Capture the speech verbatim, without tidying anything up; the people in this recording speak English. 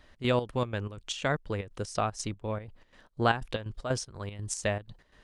The old woman looked sharply at the saucy boy, laughed unpleasantly, and said,